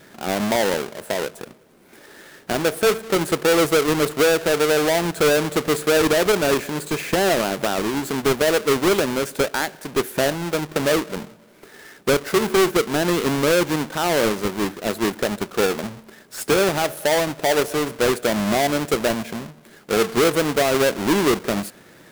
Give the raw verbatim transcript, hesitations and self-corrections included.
our moral authority. And the fifth principle is that we must work over the long term to persuade other nations to share our values and develop the willingness to act to defend and promote them. The truth is that many emerging powers, as we've, as we've come to call them, still have foreign policies based on non-intervention or driven by what we would consider